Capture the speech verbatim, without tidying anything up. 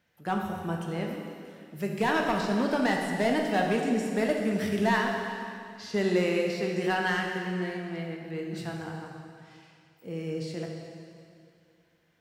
גם חוכמת לב, וגם הפרשנות המעצבנת והבלתי נסבלת במחילה של, של דירה נאה, כלים נעים ונשן אהבה. של